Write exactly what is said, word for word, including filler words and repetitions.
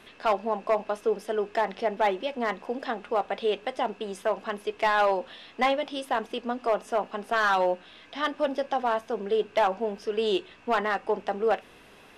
เข้าร่วมกองประชุมสรุปการเคลื่อนไหวเวียกงานคุ้มขังทั่วประเทศประจำปีสองพันสิบเก้าในวันที่สามสิบมกราคมสองพันยี่สิบท่านพลจัตวาสมฤทธิ์ดาวหงสุริหัวหน้ากรมตำรวจ